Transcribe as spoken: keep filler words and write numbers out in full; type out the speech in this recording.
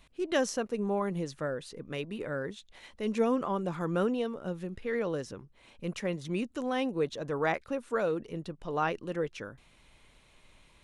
He does something more in his verse, it may be urged, than drone on the harmonium of imperialism and transmute the language of the Ratcliffe Road into polite literature.